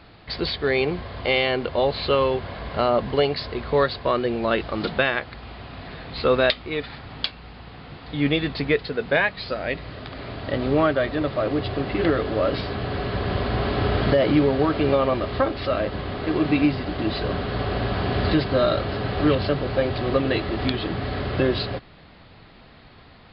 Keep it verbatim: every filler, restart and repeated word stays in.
the screen and also uh, blinks a corresponding light on the back, so that if you needed to get to the back side and you wanted to identify which computer it was that you were working on on the front side, it would be easy to do so. It's just a real simple thing to eliminate confusion. There's